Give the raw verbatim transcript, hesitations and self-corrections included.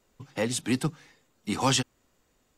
Ellis Brito e Roger